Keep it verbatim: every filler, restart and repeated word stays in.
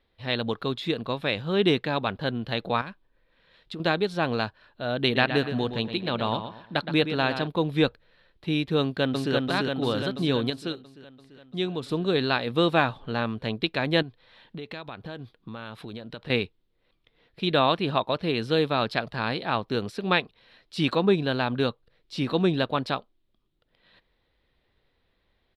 hay là một câu chuyện có vẻ hơi đề cao bản thân thái quá. Chúng ta biết rằng là uh, để đạt được một thành tích nào đó, đặc biệt là trong công việc, thì thường cần sự hợp tác của rất nhiều nhân sự. Nhưng một số người lại vơ vào làm thành tích cá nhân, đề cao bản thân mà phủ nhận tập thể. Khi đó thì họ có thể rơi vào trạng thái ảo tưởng sức mạnh, chỉ có mình là làm được, chỉ có mình là quan trọng.